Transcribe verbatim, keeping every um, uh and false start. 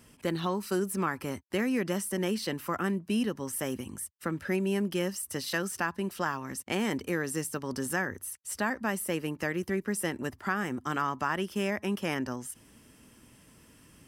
then Whole Foods Market. They're your destination for unbeatable savings, from premium gifts to show-stopping flowers and irresistible desserts. Start by saving thirty-three percent with Prime on all body care and candles.